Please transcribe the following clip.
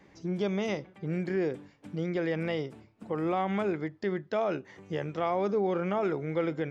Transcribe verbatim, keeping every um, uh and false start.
சிங்கமே, இன்று நீங்கள் என்னை கொல்லாமல் விட்டுவிட்டால் என்றாவது ஒரு நாள் உங்களுக்கு